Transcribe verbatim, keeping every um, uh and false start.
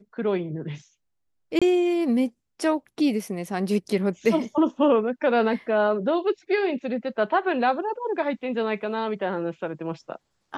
黒い犬です。えー、めっちゃ大きいですね、さんじゅっキロっそうて。そうそう。だからなんか、動物病院連れてったら多分ラブラドールが入ってんじゃないかな、みたいな話されてました。